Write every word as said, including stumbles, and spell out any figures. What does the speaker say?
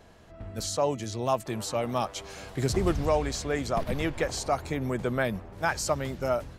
The soldiers loved him so much because he would roll his sleeves up and he would get stuck in with the men. That's something that